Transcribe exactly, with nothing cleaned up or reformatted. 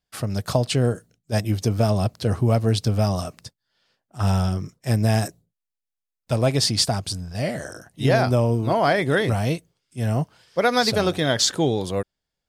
from the culture that you've developed or whoever's developed. Um, and that the legacy stops there. Yeah. Even though, no, I agree. Right. You know, but I'm not so. even looking at schools or